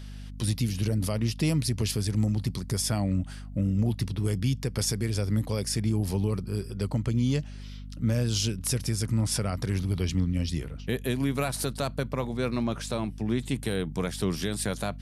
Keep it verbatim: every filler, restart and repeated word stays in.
positivos durante vários tempos e depois fazer uma multiplicação, um múltiplo do EBITDA para saber exatamente qual é que seria o valor de, da companhia, mas de certeza que não será três vírgula dois mil milhões de euros. Livrar-se da TAP é para o Governo uma questão política, por esta urgência? A TAP